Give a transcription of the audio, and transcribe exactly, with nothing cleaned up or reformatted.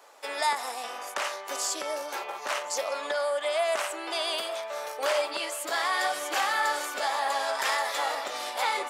life, but you don't notice me when you smile, smile, smile, uh-huh, and